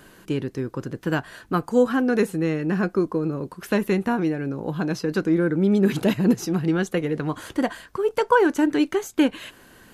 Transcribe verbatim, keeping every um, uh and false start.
ているということで、ただ、まあ、後半のですね那覇空港の国際線ターミナルのお話はちょっといろいろ耳の痛い話もありましたけれども、ただこういった声をちゃんと生かして